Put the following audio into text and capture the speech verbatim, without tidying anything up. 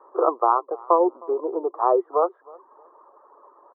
er een waterval binnen in het huis was?